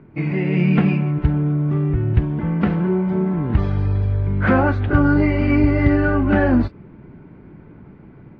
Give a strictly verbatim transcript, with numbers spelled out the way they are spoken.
Crossed the